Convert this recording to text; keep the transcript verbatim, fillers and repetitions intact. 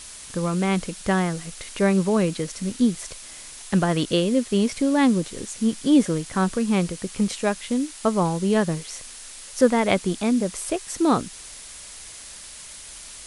the Romantic dialect during voyages to the East, and by the aid of these two languages he easily comprehended the construction of all the others, so that at the end of six months